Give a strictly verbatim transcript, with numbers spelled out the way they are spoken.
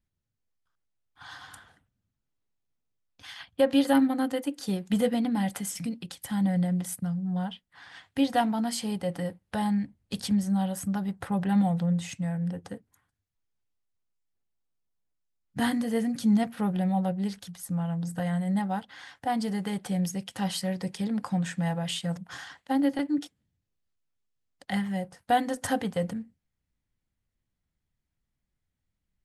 Ya birden bana dedi ki bir de benim ertesi gün iki tane önemli sınavım var. Birden bana şey dedi, ben ikimizin arasında bir problem olduğunu düşünüyorum dedi. Ben de dedim ki ne problem olabilir ki bizim aramızda, yani ne var? Bence dedi eteğimizdeki taşları dökelim, konuşmaya başlayalım. Ben de dedim ki evet, ben de tabii dedim.